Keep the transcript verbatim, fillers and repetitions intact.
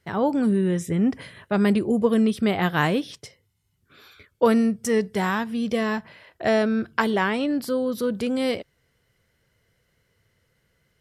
Augenhöhe sind, weil man die oberen nicht mehr erreicht. Und äh, da wieder ähm, allein so, so Dinge